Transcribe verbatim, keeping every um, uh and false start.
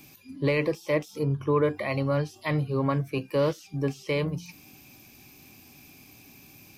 Later sets included animals and human figures the same